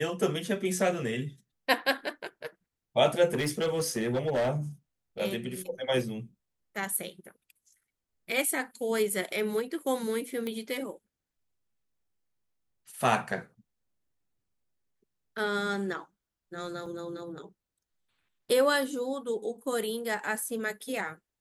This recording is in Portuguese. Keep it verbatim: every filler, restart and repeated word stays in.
Eu também tinha pensado nele. Quatro a três pra você. Vamos lá. Dá É, tempo de fazer mais um. tá certo. Essa coisa é muito comum em filme de terror. Faca. Ah, não. Não, não, não, não, não. Eu ajudo o Coringa a se maquiar.